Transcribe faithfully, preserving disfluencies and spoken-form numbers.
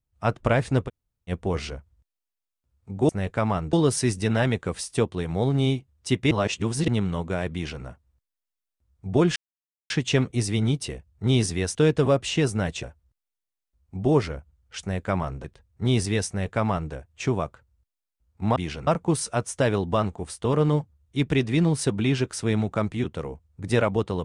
Отправь напоминание позже. Голосная команда. Голос из динамиков с теплой молнией. Теперь Лачдювзер немного обижена. Больше, чем извините, неизвестно, что это вообще значит. Боже, шная команда. Неизвестная команда, чувак. Обижен. Маркус отставил банку в сторону и придвинулся ближе к своему компьютеру, где работала